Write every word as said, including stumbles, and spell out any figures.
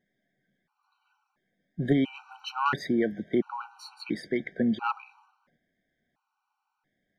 The majority of the people in the city speak Punjabi.